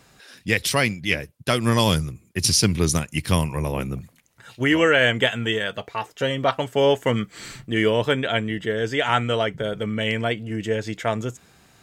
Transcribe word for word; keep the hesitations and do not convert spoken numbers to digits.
Yeah, train. Yeah, don't rely on them. It's as simple as that. You can't rely on them. We were um, getting the uh, the PATH train back and forth from New York and, and New Jersey, and the like the, the main like New Jersey Transit.